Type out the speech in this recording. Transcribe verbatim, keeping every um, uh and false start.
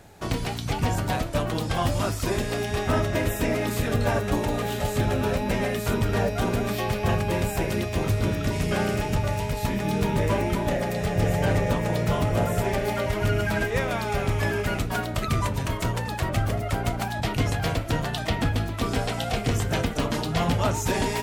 Spectacle va passer. Abaisser sur la gauche, sur le nez, sous la douche. Abaisser pour te lire sur les lèvres. Spectacle va passer. Spectacle va passer.